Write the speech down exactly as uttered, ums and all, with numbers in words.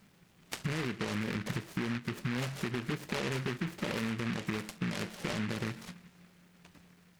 Maulwürme interessieren sich mehr für Gesichter oder Gesichter einigen Objekten als für andere.